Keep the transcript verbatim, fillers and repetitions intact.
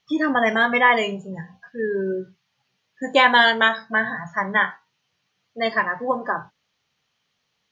ที่ทำอะไรมากไม่ได้เลยจริงๆอ่ะคือคือแกมามามาหาฉันน่ะในฐานะผู้กำกับ